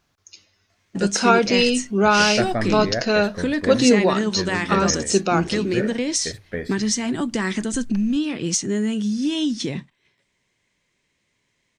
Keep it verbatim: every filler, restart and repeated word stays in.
Bacardi, rye, vodka. Gelukkig zijn er heel veel dagen dat het veel minder is. Maar er zijn ook dagen dat het meer is. En dan denk ik, jeetje.